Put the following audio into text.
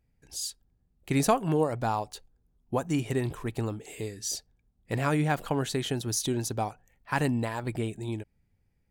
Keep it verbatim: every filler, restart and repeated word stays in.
Can you talk more about what the hidden curriculum is and how you have conversations with students about how to navigate the university?